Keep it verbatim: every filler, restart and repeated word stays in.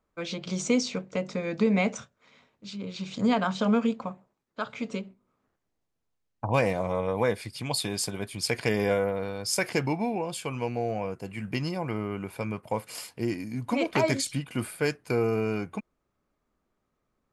Heu, j'ai glissé sur peut-être, heu, deux mètres. J'ai j'ai fini à l'infirmerie, quoi, percutée. Ah ouais, euh, ouais, effectivement, c'est, ça devait être une sacrée, euh, sacré bobo hein, sur le moment. Euh, T'as dû le bénir, le, le fameux prof. Et comment Mais toi haï. t'expliques le fait, euh,